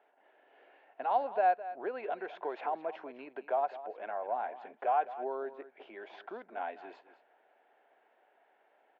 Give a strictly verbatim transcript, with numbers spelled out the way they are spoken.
And all of that really underscores how much we need the gospel in our lives. And God's word here scrutinizes